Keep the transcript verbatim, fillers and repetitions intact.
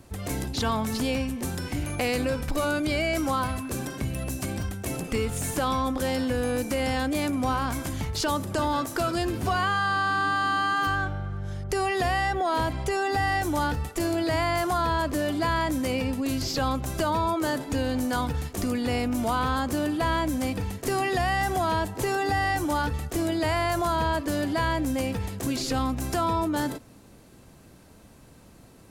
Janvier est le premier mois, décembre est le dernier mois. Chantons encore une fois. Tous les mois, tous les mois, tous les mois de l'année. Oui, chantons maintenant tous les mois de l'année. Tous les mois, tous les mois, tous les mois de l'année. Oui, chantons maintenant.